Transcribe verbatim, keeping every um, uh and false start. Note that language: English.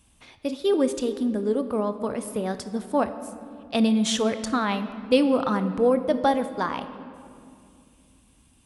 that he was taking the little girl for a sail to the forts, and in a short time they were on board the Butterfly.